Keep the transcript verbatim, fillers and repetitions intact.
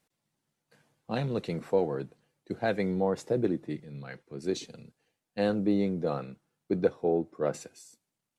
I am looking forward to having more stability in my position and being done with the whole process.